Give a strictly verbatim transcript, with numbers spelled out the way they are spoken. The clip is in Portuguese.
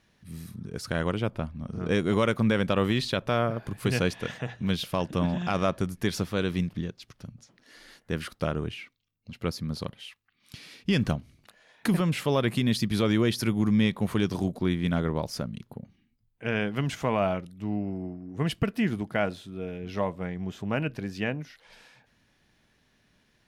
Se calhar agora já está. Agora, quando devem estar a ouvir isto, já está, porque foi sexta. Mas faltam à data de terça-feira vinte bilhetes, portanto, deve esgotar hoje, nas próximas horas. E então, que vamos falar aqui neste episódio extra gourmet com folha de rúcula e vinagre balsâmico? Uh, vamos falar do... Vamos partir do caso da jovem muçulmana, treze anos,